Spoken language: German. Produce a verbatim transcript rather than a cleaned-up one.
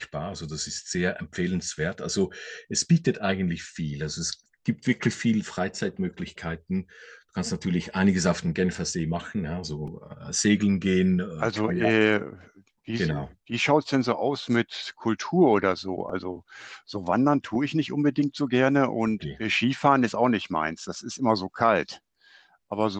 Also das ist sehr empfehlenswert. Also es bietet eigentlich viel. Also es gibt wirklich viel Freizeitmöglichkeiten. Du kannst natürlich einiges auf dem Genfersee machen, ja, so äh, segeln gehen. Äh, also äh, wie, genau. wie schaut es denn so aus mit Kultur oder so? Also so wandern tue ich nicht unbedingt so gerne und okay. Skifahren ist auch nicht meins. Das ist immer so kalt. Aber so